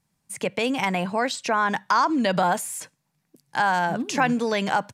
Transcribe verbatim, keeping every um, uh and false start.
skipping and a horse-drawn omnibus uh, trundling up